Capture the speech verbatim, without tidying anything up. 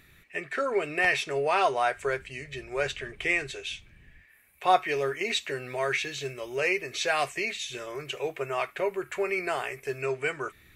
and Kirwan National Wildlife Refuge in western Kansas. Popular eastern marshes in the late and southeast zones open October twenty-ninth and November